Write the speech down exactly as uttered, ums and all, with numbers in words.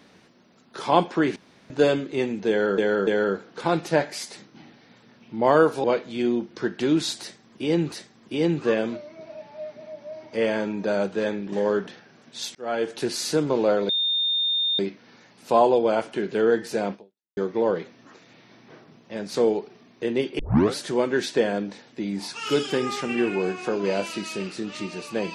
comprehend them in their, their, their context, marvel what you produced in, in them, and uh, then, Lord, strive to similarly follow after their example, your glory. And so, enable us to understand these good things from your word, for we ask these things in Jesus' name.